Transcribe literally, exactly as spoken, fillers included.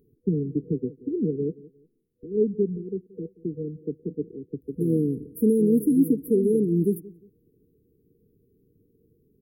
soon because of stimulus, or did not expect to run for public office again. 네, 지난 이십이십 초에는